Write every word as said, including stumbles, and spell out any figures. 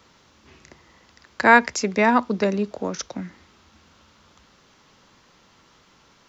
как тебя удали кошку